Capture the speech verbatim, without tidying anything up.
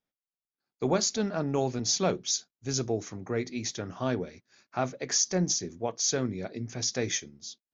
The western and northern slopes, visible from Great Eastern Highway, have extensive Watsonia infestations.